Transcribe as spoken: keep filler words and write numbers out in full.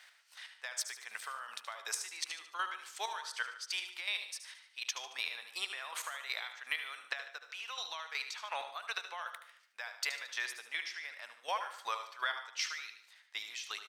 That's been confirmed by the city's new urban forester, Steve Gaines. He told me in an email Friday afternoon that the beetle larvae tunnel under the bark that damages the nutrient and water flow throughout the tree. They usually